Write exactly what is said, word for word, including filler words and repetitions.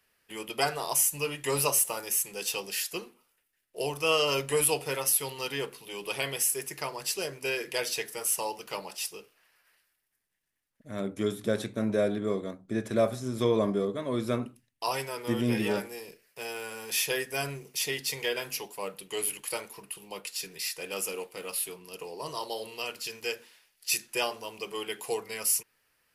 diyordu. Ben aslında bir göz hastanesinde çalıştım. Orada göz operasyonları yapılıyordu. Hem estetik amaçlı hem de gerçekten sağlık amaçlı. E, göz gerçekten değerli bir organ. Bir de telafisi de zor olan bir organ. O yüzden Aynen öyle dediğin gibi. yani eee, şeyden şey için gelen çok vardı. Gözlükten kurtulmak için işte lazer operasyonları olan ama onun haricinde ciddi anlamda böyle korneasını